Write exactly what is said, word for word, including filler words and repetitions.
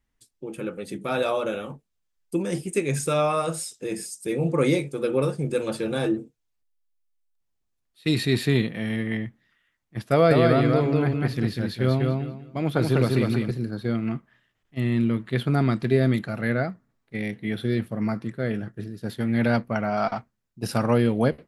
Pucha, lo principal ahora, ¿no? Tú me dijiste que estabas este, en un proyecto, ¿te acuerdas? Internacional. Sí, sí, sí. eh, estaba Estaba llevando llevando una una especialización, especialización, vamos a vamos a decirlo así, decirlo una así. especialización, ¿no? En lo que es una materia de mi carrera, que, que yo soy de informática y la especialización era para desarrollo web.